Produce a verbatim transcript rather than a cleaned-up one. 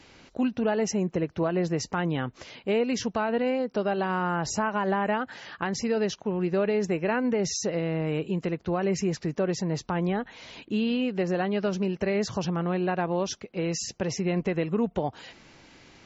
culturales e intelectuales de España. Él y su padre, toda la saga Lara, han sido descubridores de grandes eh, intelectuales y escritores en España, y desde el año dos mil tres José Manuel Lara Bosch es presidente del grupo.